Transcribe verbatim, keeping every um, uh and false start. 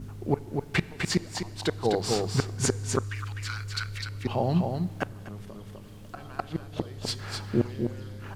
when, when people see obstacles for people to home, home, I imagine a place where